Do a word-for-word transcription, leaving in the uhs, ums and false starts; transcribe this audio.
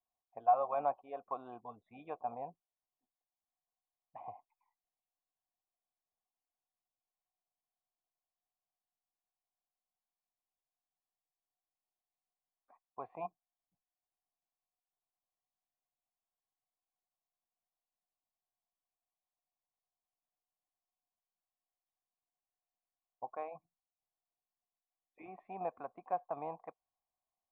El lado bueno aquí, el, pol- el bolsillo también. Pues sí, ok. Sí, sí, me platicas también que